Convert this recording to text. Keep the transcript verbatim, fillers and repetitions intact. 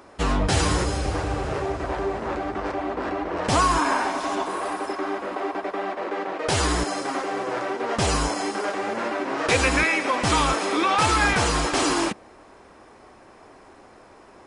In the name of God's glory.